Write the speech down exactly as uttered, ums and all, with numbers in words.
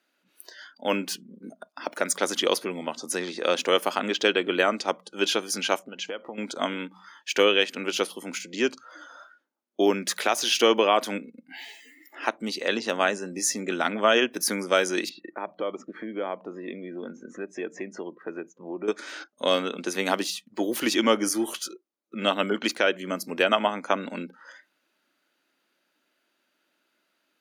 Und habe ganz klassisch die Ausbildung gemacht, tatsächlich äh, Steuerfachangestellter gelernt, habe Wirtschaftswissenschaften mit Schwerpunkt am Steuerrecht und Wirtschaftsprüfung studiert. Und klassische Steuerberatung hat mich ehrlicherweise ein bisschen gelangweilt, beziehungsweise ich habe da das Gefühl gehabt, dass ich irgendwie so ins, ins letzte Jahrzehnt zurückversetzt wurde. Und, und deswegen habe ich beruflich immer gesucht nach einer Möglichkeit, wie man es moderner machen kann. Und